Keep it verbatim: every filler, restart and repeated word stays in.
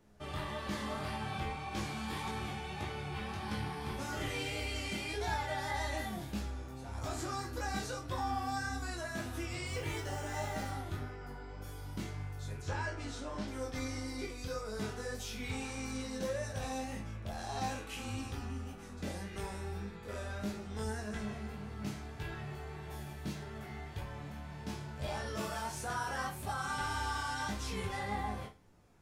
Decidere per chi se non per me. E allora sarà facile